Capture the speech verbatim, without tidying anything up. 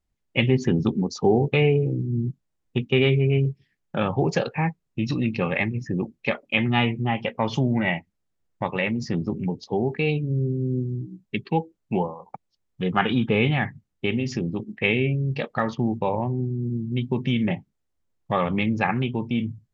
em sẽ sử dụng một số cái cái cái, cái, cái ờ, hỗ trợ khác, ví dụ như kiểu là em sẽ sử dụng kẹo, em ngay ngay kẹo cao su này, hoặc là em sử dụng một số cái cái thuốc của về mặt y tế nha, thì em sẽ sử dụng cái kẹo cao su có nicotine này, hoặc là miếng dán nicotine.